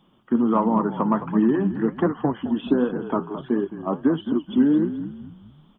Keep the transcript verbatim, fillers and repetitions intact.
que nous avons récemment créé, lequel fonds fiduciaire est adossé à deux structures